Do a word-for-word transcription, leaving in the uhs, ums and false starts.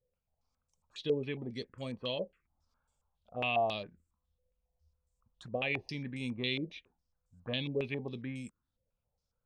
Still was able to get points off. Uh, Tobias seemed to be engaged. Ben was able to be